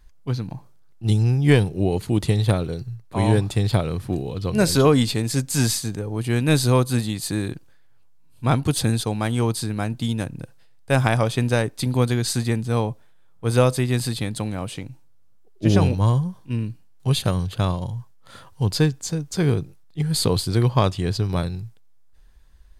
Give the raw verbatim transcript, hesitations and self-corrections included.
为什么？宁愿我负天下人，不愿天下人负我。这种那时候以前是自私的，我觉得那时候自己是蛮不成熟、蛮幼稚、蛮低能的。但还好，现在经过这个事件之后，我知道这件事情的重要性。就像 我, 我吗？嗯，我想一下哦，哦，这这这个，因为守时这个话题也是蛮